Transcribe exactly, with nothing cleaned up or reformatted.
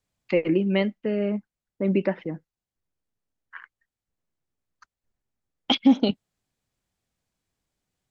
felizmente la invitación.